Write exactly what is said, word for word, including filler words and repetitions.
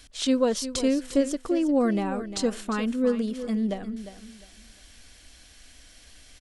She was too physically worn out to find relief in them.